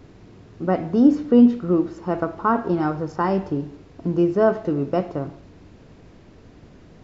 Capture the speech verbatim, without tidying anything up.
but these fringe groups have a part in our society and deserve to be better